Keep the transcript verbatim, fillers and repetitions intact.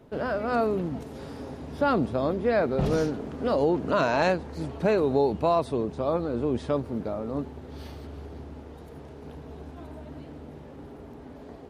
Oh, sometimes, yeah, but when, not all, no, people walk past all the time, there's always something going on.